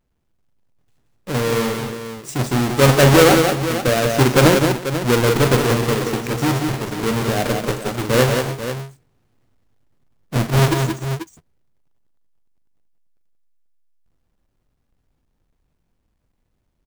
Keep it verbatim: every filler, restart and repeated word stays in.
Eh, si su torta lleva, te va a decir que no, y el otro te tiene que decir que sí, que se tiene que dar respuestas diferentes. Entonces,